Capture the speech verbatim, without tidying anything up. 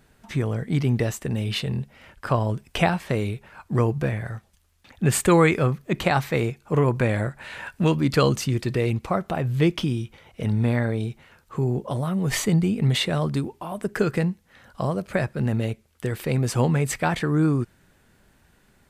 popular eating destination called Café Robert. The story of Café Robert will be told to you today in part by Vicky and Mary, who, along with Cindy and Michelle, do all the cooking, all the prep, and they make their famous homemade scotcheroos.